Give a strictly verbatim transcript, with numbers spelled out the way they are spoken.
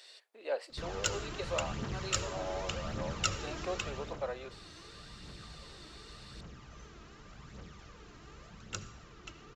いや正直さ、あんまりそのあの勉強ということから言う